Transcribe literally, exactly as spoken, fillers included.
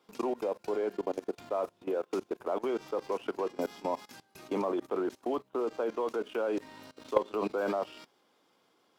druga po redu manifestacija Srce Kragujevca. Prošle godine smo imali prvi put taj događaj, s obzirom da je naš